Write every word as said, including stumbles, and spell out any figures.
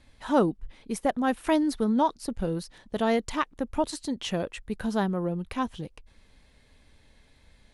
hope is that my friends will not suppose that I attack the Protestant Church because I am a Roman Catholic.